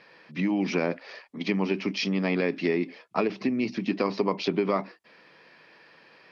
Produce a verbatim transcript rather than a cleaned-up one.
w biurze, gdzie może czuć się nie najlepiej, ale w tym miejscu, gdzie ta osoba przebywa,